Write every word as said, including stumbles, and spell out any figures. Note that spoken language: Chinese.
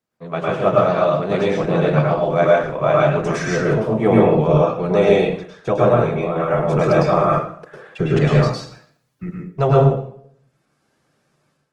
完全断开了国内国内的然后外外外外的，就是用我国内交换的名额，然后来交换，就这样子。嗯，那我。